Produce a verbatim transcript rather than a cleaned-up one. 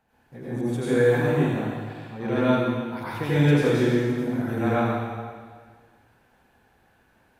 무죄 하니 이러한 악행을 저지르는 뿐 아니라